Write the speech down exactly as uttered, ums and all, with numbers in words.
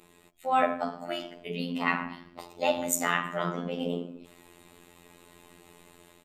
For a quick recap, let me start from the beginning.